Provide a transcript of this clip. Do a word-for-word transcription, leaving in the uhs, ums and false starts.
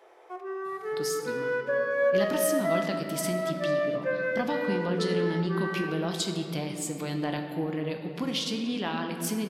E la prossima volta che ti senti pigro, prova a coinvolgere un amico più veloce di te se vuoi andare a correre, oppure scegli la lezione